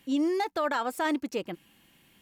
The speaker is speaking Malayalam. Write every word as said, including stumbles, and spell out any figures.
ഇന്നത്തോടെ അവസാനിപ്പിച്ചേക്കണം.